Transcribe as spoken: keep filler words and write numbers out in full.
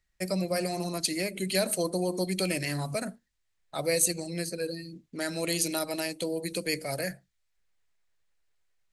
का mobile on होना चाहिए, क्योंकि यार फोटो वोटो भी तो लेने हैं वहां पर। अब ऐसे घूमने चले रहे हैं, मेमोरीज ना बनाए तो वो भी तो बेकार है।